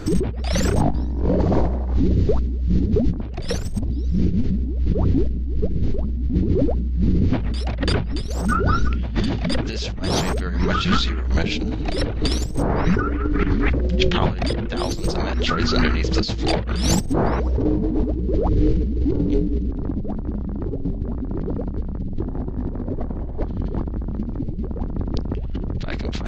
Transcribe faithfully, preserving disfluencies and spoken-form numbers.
This reminds me very much of Zero Mission. There's probably thousands of Metroids underneath this floor. If I can find